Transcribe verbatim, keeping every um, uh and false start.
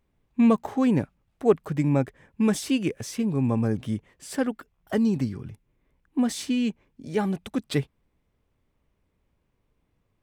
ꯃꯈꯣꯏꯅ ꯄꯣꯠ ꯈꯨꯗꯤꯡꯃꯛ ꯃꯁꯤꯒꯤ ꯑꯁꯦꯡꯕ ꯃꯃꯜꯒꯤ ꯁꯔꯨꯛ ꯑꯅꯤꯗ ꯌꯣꯜꯂꯤ꯫ ꯃꯁꯤ ꯌꯥꯝꯅ ꯇꯨꯀꯠꯆꯩ꯫